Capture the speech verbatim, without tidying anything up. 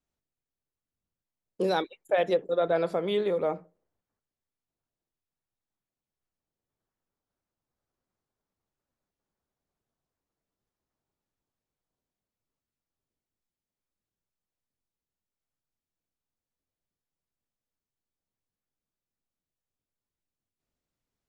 In deinem Umfeld jetzt oder deiner Familie oder?